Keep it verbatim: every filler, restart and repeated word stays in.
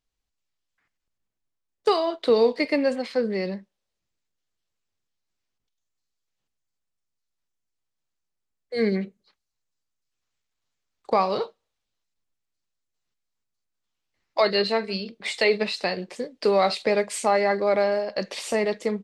Estou, estou. O que é que andas a fazer? Hum, qual? Olha, já vi, gostei bastante. Estou à espera que saia agora a terceira temporada.